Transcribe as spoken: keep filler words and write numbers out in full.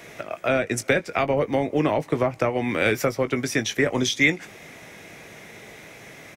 äh, ins Bett, aber heute Morgen ohne aufgewacht. Darum äh, ist das heute ein bisschen schwer. Und es stehen